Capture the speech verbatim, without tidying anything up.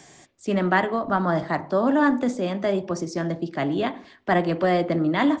Sin embargo, vamos a dejar todos los antecedentes a disposición de Fiscalía para que pueda determinar las